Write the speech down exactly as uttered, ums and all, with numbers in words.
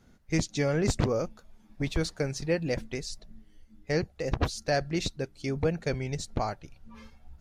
His journalist work, which was considered leftist, helped establish the Cuban Communist Party.